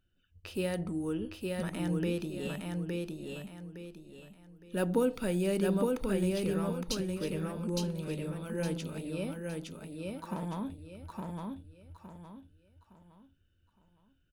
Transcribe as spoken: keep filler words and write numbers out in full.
Kia dwol ma en bedo iye. Labol pa yadi mapol yadi mapol kwede madwong kwede marac iye. Kongo kongo kongo